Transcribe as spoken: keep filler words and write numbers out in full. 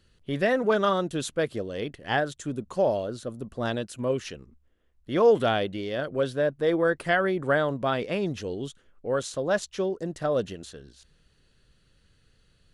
He then went on to speculate as to the cause of the planet's motion. The old idea was that they were carried round by angels or celestial intelligences.